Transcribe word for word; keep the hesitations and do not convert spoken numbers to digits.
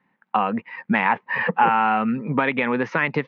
ugh, math. Um, but again, with a scientific